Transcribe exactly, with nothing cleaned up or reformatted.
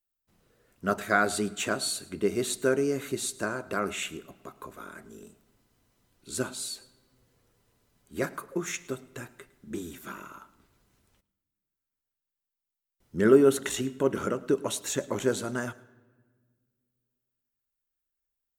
Nadchází čas, kdy historie chystá další opakování. Zas, jak už to tak bývá. Miluju skřípot hrotu ostře ořezaného